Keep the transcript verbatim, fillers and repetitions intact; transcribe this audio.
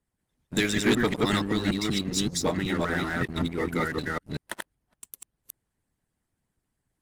There's a group of unruly teens bumming around in New York Garden.